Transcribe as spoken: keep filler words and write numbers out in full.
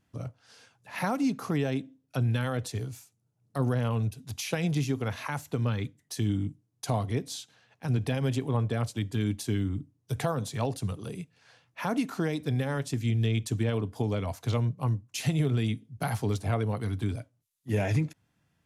How do you create a narrative around the changes you're going to have to make to targets and the damage it will undoubtedly do to the currency ultimately? How do you create the narrative you need to be able to pull that off? Because I'm I'm genuinely baffled as to how they might be able to do that. Yeah, I think